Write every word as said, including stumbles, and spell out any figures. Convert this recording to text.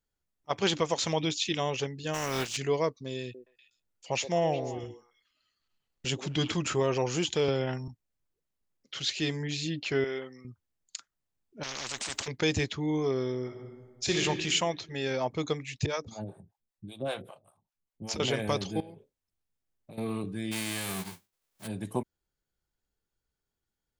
Après, j'ai pas forcément de style, hein. J'aime bien, heu, je dis le rap, mais franchement, heu, j'écoute de tout, tu vois? Genre juste, heu, tout ce qui est musique, hem, heu, avec les trompettes et tout, heu, tu sais, les gens qui chantent, mais heu, un peu comme du théâtre, Ouais, des rêves. Ouais, ça, j'aime pas mais des, trop. heu, des, heu, heu, des